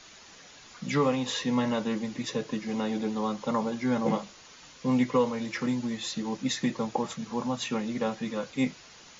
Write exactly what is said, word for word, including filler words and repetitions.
Giovanissima, è nata il ventisette gennaio del novantanove a Genova, un diploma in liceo linguistico, iscritta a un corso di formazione di grafica e